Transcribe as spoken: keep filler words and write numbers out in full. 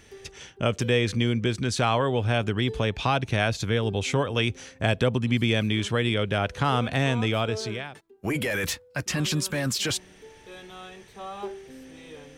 Of today's Noon Business Hour. We'll have the replay podcast available shortly at W B B M news radio dot com and the Odyssey app. We get it. Attention spans just...